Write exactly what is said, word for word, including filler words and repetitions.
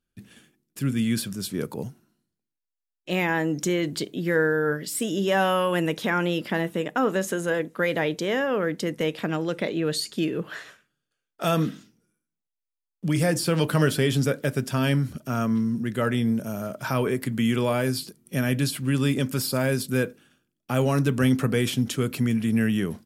through the use of this vehicle. And did your C E O and the county kind of think, oh, this is a great idea, or did they kind of look at you askew? Um, we had several conversations at, at the time um, regarding uh, how it could be utilized. And I just really emphasized that I wanted to bring probation to a community near you.